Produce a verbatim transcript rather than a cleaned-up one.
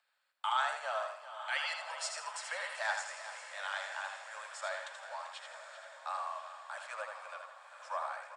I, uh, I it looks very fascinating to me, and I, I'm really excited to watch it. Um, I feel like I'm gonna cry.